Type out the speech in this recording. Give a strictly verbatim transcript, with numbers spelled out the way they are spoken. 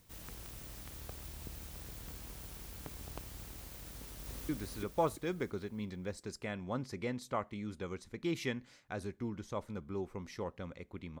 This is a positive because it means investors can once again start to use diversification as a tool to soften the blow from short-term equity markets.